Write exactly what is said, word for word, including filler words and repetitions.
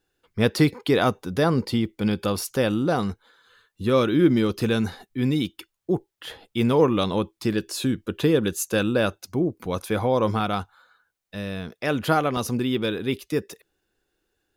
Men jag tycker att den typen av ställen gör Umeå till en unik ort i Norrland och till ett supertrevligt ställe att bo på. Att vi har de här eh, eldsjälarna som driver riktigt